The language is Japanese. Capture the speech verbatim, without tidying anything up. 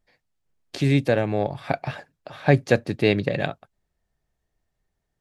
気づいたらもう、は、入っちゃってて、みたいな。